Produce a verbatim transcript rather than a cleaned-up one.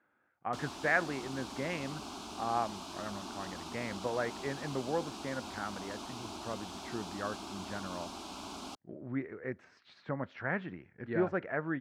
Because uh, sadly, in this game, um, I don't know if I'm calling it a game, but like in, in the world of stand-up comedy, I think this is probably true of the arts in general. We it's so much tragedy. It yeah. feels like every